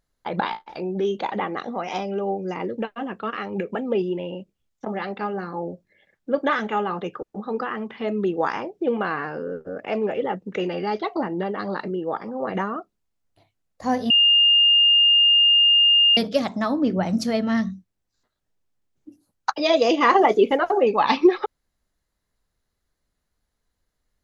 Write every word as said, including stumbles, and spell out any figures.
tại bạn đi cả Đà Nẵng Hội An luôn, là lúc đó là có ăn được bánh mì nè, xong rồi ăn cao lầu. Lúc đó ăn cao lầu thì cũng không có ăn thêm mì Quảng, nhưng mà ừ, em nghĩ là kỳ này ra chắc là nên ăn lại mì Quảng ở ngoài đó. Thôi em lên kế hoạch nấu mì Quảng cho em ăn. Dạ, vậy hả, là chị phải nấu mì Quảng đó.